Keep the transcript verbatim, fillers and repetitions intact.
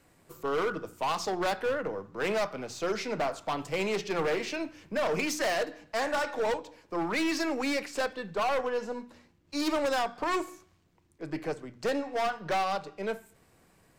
refer to the fossil record or bring up an assertion about spontaneous generation. No, he said, and I quote, "The reason we accepted Darwinism, even without proof, is because we didn't want God to interfere